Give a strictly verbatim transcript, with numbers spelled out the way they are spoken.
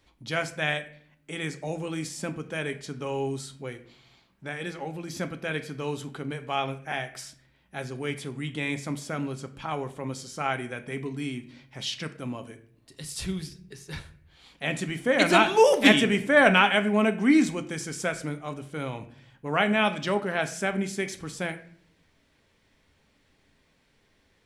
Just that it is overly sympathetic to those, wait, that it is overly sympathetic to those who commit violent acts as a way to regain some semblance of power from a society that they believe has stripped them of it. It's too... It's, and to be fair, it's not, a movie. And to be fair, not everyone agrees with this assessment of the film. But right now, the Joker has seventy-six percent